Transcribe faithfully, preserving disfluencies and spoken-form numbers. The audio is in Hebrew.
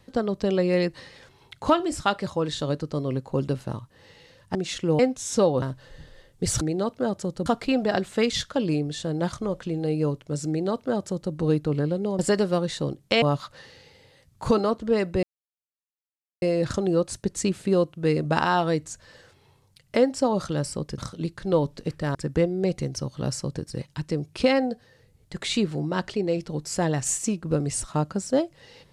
אתה נותן לילד. כל משחק יכול לשרת אותנו לכל דבר. המשלוח, אין צורך. מזמינות מארצות הברית, משחקים באלפי שקלים שאנחנו הקלינאיות מזמינות מארצות הברית, עולה לנו. אז זה דבר ראשון. אין קונות בחנויות ספציפיות בארץ. אין צורך לעשות את זה, לקנות את זה, באמת אין צורך לעשות את זה. אתם כן תקשיבו מה הקלינאית רוצה להשיג במשחק הזה,